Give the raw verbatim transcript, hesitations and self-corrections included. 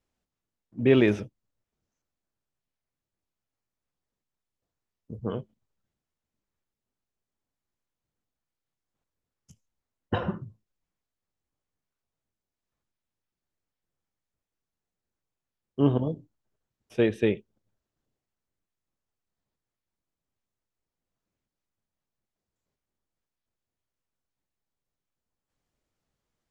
Beleza. Uhum. Uhum. Sei, sei.